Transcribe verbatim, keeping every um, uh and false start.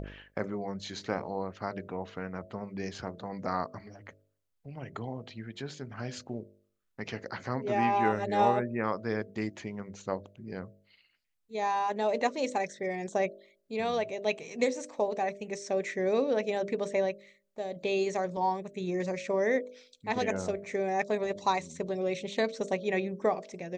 Everyone's just like, oh, I've had a girlfriend, I've done this, I've done that. I'm like, oh my God, you were just in high school. Like, I, I can't believe Yeah, you're I you're know. already out there dating and stuff. Yeah. Yeah, no, it definitely is that experience. Like, you know, Mm. like it, like there's this quote that I think is so true. Like, you know, people say like the days are long, but the years are short. I feel like that's Yeah. so true, and I feel like it really applies to Mm. sibling relationships. So it's like, you know, you grow up together.